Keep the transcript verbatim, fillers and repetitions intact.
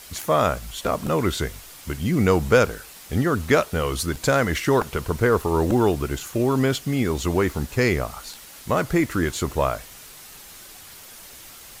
It's fine, stop noticing, but you know better. And your gut knows that time is short to prepare for a world that is four missed meals away from chaos. My Patriot Supply.